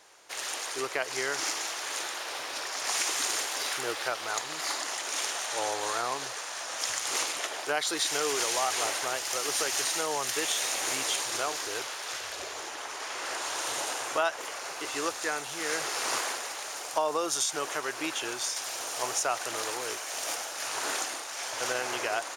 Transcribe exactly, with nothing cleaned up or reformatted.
If you look out here, snow-capped mountains all around. It actually snowed a lot last night, but it looks like the snow on Beach Beach melted. But if you look down here, all those are snow-covered beaches on the south end of the lake. And then you got